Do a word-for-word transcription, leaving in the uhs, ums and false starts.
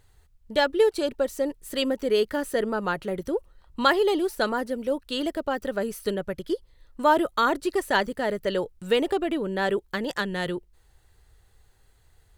W chairperson శ్రీమతి రేఖా శర్మ మాట్లాడుతూ, మహిళలు సమాజంలో కీలక పాత్ర వహిస్తున్నప్పటికీ, వారు ఆర్థిక సాధికారతలో వెనుకబడి ఉన్నారు అని అన్నారు.